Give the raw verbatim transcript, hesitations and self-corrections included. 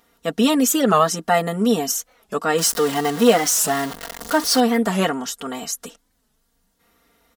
ja pieni silmälasipäinen mies, joka istui hänen vieressään, katsoi häntä hermostuneesti.